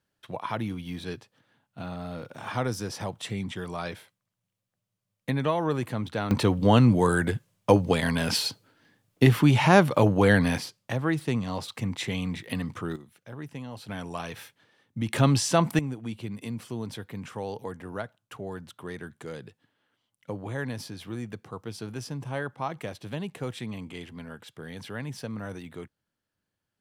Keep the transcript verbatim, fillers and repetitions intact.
How do you use it? Uh, how does this help change your life? And it all really comes down to one word: awareness. If we have awareness, everything else can change and improve. Everything else in our life becomes something that we can influence or control or direct towards greater good. Awareness is really the purpose of this entire podcast, of any coaching engagement or experience, or any seminar that you go to.